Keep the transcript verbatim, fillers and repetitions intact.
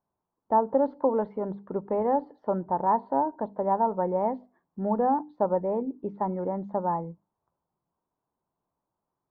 D'altres poblacions properes són Terrassa, Castellar del Vallès, Mura, Sabadell i Sant Llorenç Savall.